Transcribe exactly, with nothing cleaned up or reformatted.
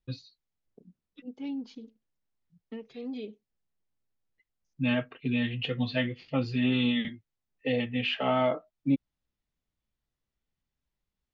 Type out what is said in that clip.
Entendi, entendi. né? Porque daí a gente já consegue fazer, é, deixar